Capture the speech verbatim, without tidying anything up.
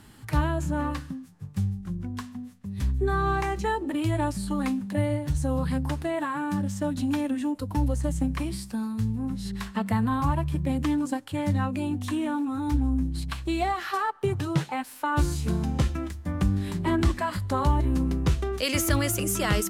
casa. Na hora de abrir a sua empresa ou recuperar o seu dinheiro junto com você, sempre estamos. Até na hora que perdemos aquele alguém que amamos. E é rápido, é fácil, é no cartório. Eles são essenciais